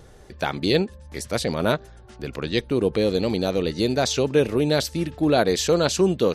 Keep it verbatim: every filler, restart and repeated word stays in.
También, esta semana, del proyecto europeo denominado Leyendas sobre ruinas circulares. Son asuntos